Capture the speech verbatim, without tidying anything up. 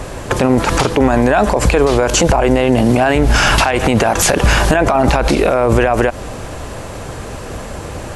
Դնում թփրտում են նրանք, ովքեր վերջին տարիներին են միայն հայտնի դարձել։ Նրանք անընդհատ վրա վրա